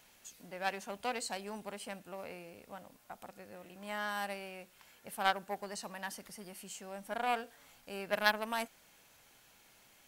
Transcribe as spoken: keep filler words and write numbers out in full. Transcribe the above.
de varios autores. Hai un, por exemplo, eh, bueno, aparte de o limiar e, e falar un pouco desa homenaxe que se lle fixo en Ferrol, eh, Bernardo Máiz,